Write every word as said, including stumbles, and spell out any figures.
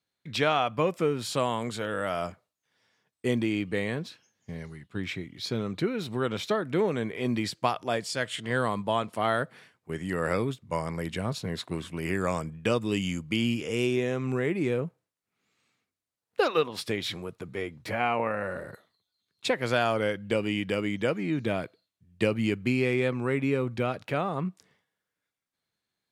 Good job. Both those songs are uh, indie bands, and we appreciate you sending them to us. We're going to start doing an indie spotlight section here on Bonfire with your host, Bon Lee Johnson, exclusively here on W B A M Radio, the little station with the big tower. Check us out at w w w dot w b a m radio dot com.